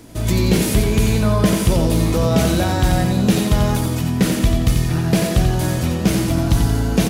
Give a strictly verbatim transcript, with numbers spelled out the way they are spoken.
Fino in fondo all'anima.